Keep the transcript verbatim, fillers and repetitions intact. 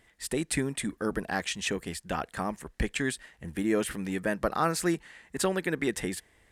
Stay tuned to urban action showcase dot com for pictures and videos from the event, but honestly, it's only going to be a taste.